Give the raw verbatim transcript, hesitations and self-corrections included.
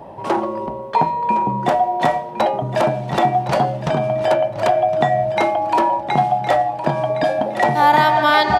Haraman